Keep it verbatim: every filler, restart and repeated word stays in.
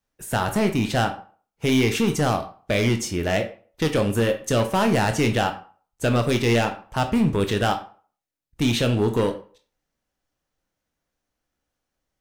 撒在地上，黑夜睡觉，白日起来，这种子就发芽见长。怎么会这样？他并不知道。地生五谷。